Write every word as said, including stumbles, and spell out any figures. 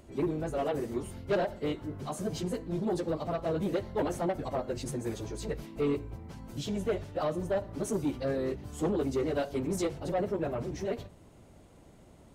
geri dönülmez zararlar verebiliyoruz. Ya da e, aslında dişimize uygun olacak olan aparatlarla değil de normal standart bir aparatla dişimizi temizlemeye çalışıyoruz. Şimdi e, dişimizde ve ağzımızda nasıl bir e, sorun olabileceğini ya da kendimizce acaba ne problem var bunu düşünerek